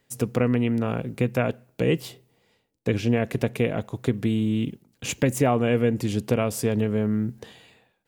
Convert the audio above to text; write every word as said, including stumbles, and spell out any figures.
si to premením na G T A päť, takže nejaké také ako keby špeciálne eventy, že teraz ja neviem